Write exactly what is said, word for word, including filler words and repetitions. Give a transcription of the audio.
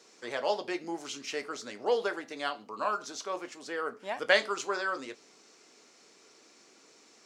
They had all the big movers and shakers, and they rolled everything out, and Bernard Zyskovich was there, and yeah. the bankers were there, and the